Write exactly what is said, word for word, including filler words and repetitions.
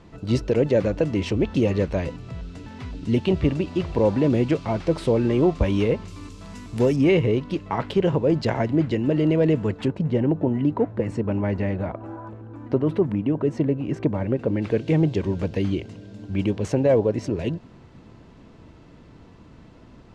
जिस तरह ज़्यादातर देशों में किया जाता है। लेकिन फिर भी एक प्रॉब्लम है जो आज तक सॉल्व नहीं हो पाई है, वह यह है कि आखिर हवाई जहाज़ में जन्म लेने वाले बच्चों की जन्म कुंडली को कैसे बनवाया जाएगा। तो दोस्तों वीडियो कैसी लगी इसके बारे में कमेंट करके हमें ज़रूर बताइए। वीडियो पसंद आया होगा तो इसे लाइक